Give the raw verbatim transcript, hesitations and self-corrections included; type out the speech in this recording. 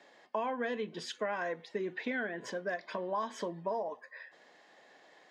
already described the appearance of that colossal bulk